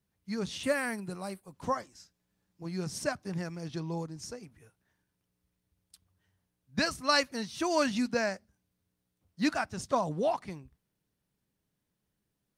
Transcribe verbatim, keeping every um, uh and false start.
You're sharing the life of Christ when you're accepting him as your Lord and Savior. This life ensures you that you got to start walking